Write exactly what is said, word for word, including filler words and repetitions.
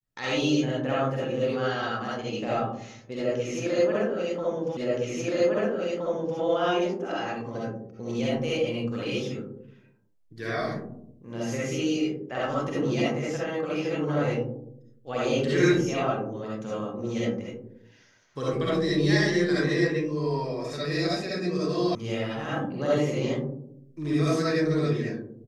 Ahí no entramos en territorio más, más delicado. Pero lo que sí recuerdo es como, pero lo que sí recuerdo es como un poco más abierto a como humillante en el colegio. ¿Ya? No sé si trabajos humillantes son en el colegio alguna vez, o hayáis Yo creo, presenciado algún momento humillante. por parte de mía, yo en la media tengo, o sea, la media básica tengo dos, Ya, ¿cuáles serían? mis dos áreas de melodía.